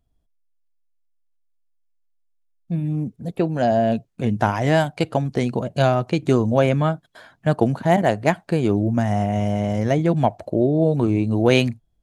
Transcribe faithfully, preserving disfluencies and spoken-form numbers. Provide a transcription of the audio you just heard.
Ừm, nói chung là hiện tại á, cái công ty của ờ, cái trường của em á, nó cũng khá là gắt cái vụ mà lấy dấu mộc của người người quen.